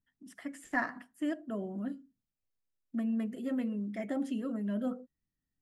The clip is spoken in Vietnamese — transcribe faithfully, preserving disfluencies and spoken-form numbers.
khách sạn xiếc đồ ấy, mình mình tự nhiên mình cái tâm trí của mình nó được